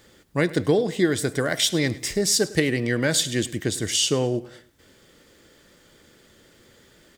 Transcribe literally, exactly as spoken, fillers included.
right? The goal here is that they're actually anticipating your messages because they're so